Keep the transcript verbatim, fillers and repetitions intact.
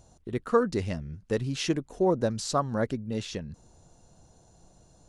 It occurred to him that he should accord them some recognition.